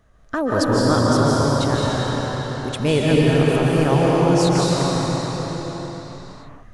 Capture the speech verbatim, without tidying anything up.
I was my mama's only child, which made her love for me all the stronger.